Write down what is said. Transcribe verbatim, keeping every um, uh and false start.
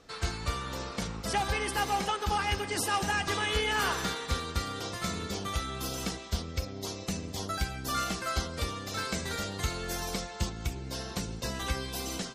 Seu filho está voltando morrendo de saudade, maninha.